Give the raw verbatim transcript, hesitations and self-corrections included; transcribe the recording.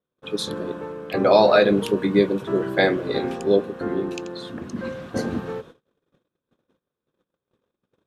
Participate, and all items will be given to her family and local communities.